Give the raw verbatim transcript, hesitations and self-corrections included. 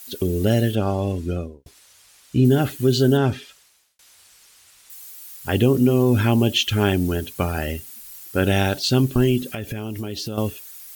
let it all go. Enough was enough. I don't know how much time went by, but at some point I found myself